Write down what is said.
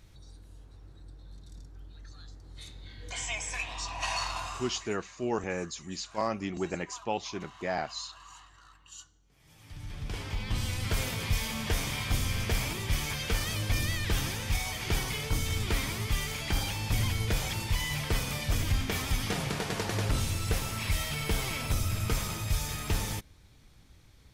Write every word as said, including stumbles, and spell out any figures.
Push their foreheads, responding with an expulsion of gas.